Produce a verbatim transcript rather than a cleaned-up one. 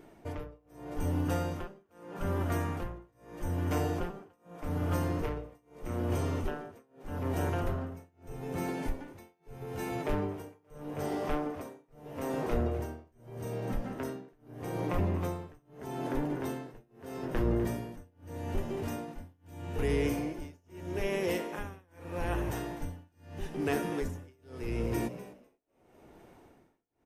Nek wis